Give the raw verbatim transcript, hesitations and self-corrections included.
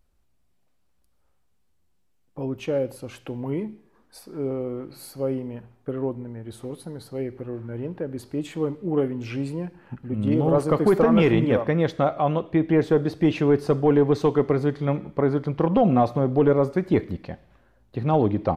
Получается, что мы своими природными ресурсами, своей природной рентой обеспечиваем уровень жизни людей ну, в развитых странах. В какой-то мере мира. Нет, конечно, оно прежде всего обеспечивается более высокой производительным, производительным трудом на основе более развитой техники, технологий там.